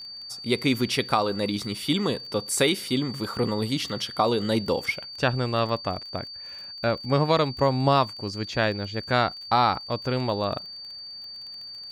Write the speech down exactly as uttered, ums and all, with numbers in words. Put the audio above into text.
який ви чекали на різні фільми, то цей фільм ви хронологічно чекали найдовше. Тягне на «Аватар», так. Ми говоримо про «Мавку», звичайно ж, яка, а, отримала